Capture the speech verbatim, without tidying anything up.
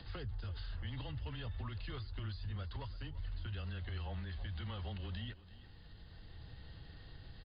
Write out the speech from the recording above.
fête. Une grande première pour le kiosque Le Cinéma Toircé. Ce dernier accueillera en effet demain vendredi